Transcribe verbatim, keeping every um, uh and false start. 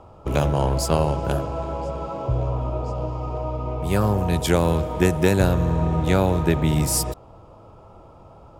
علما زادم. میان جاده دلم یاد بیست